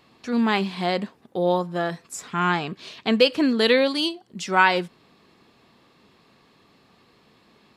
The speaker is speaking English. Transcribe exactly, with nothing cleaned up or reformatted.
through my head all the time. And they can literally drive